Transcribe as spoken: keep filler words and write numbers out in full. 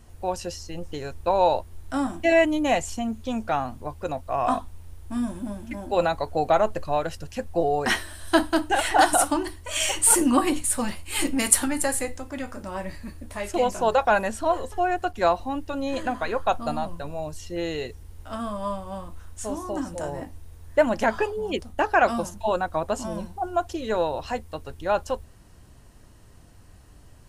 校出身っていうと、うん。余計にね、親近感湧くのか、あ、うんうんう結ん。構なんかこうガラって変わる人結構多い。あ、そんな、すごい、それ、めちゃめちゃ説得力のある体そうそう、験談だ。だからね、そう、そういう時は本当になんか良かったなってうん。うん思うし、うんうん。そうそうそうなんだね。そう。でも逆あ、ほんに、と。だからこうん。そ、なんか私、日うん。本の企業入った時は、ちょっ